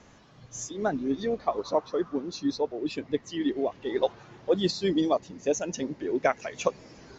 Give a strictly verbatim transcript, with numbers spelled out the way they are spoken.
市民如要求索取本處所保存的資料或紀錄，可以書面或填寫申請表格提出